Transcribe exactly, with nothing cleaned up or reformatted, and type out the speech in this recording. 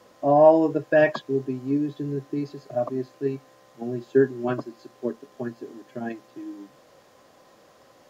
All of the facts will be used in the thesis, obviously, only certain ones that support the points that we're trying to